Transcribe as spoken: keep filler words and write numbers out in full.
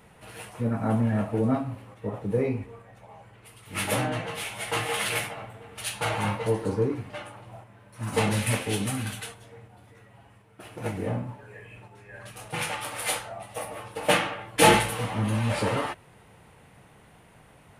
Yan ang aming hapunan for today. Yan. Yan for today. Ang aming hapunan. Ayan. Ang aming masarap.